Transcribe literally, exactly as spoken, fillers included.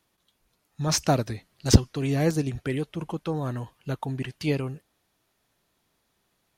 Más tarde, las autoridades del Imperio turco otomano la convirtieron